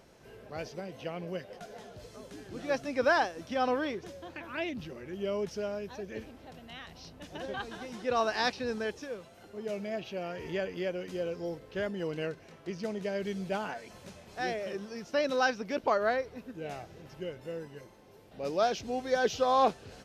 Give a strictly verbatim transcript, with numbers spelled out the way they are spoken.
Last night, John Wick. What do you guys think of that, Keanu Reeves? I, I enjoyed it. You know, it's uh, it's. I was a, thinking Kevin Nash. you, get, you get all the action in there too. Well, you know, Nash, uh, he had he had a, he had a little cameo in there. He's the only guy who didn't die. Hey, staying alive is the good part, right? Yeah, it's good, very good. My last movie I saw